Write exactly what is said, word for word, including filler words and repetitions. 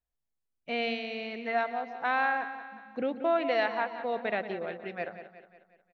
Eh, le damos a grupo y le das a cooperativo, el primero.